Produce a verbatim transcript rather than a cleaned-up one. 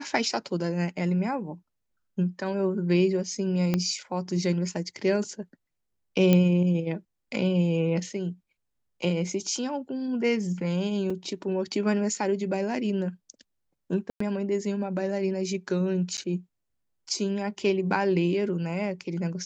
festa toda, né? Ela e minha avó. Então eu vejo, assim, minhas fotos de aniversário de criança. É, é, assim, é, se tinha algum desenho, tipo, eu tive um aniversário de bailarina. Então minha mãe desenhou uma bailarina gigante. Tinha aquele baleiro, né? Aquele negócio